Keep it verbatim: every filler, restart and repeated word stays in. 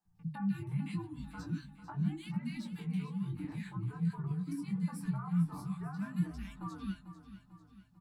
के भिड़े उपयोगी छल अनेक देश में एहि रोग के हुनकर पड़ोसी देशक नाम सँ जानल जाइत छल।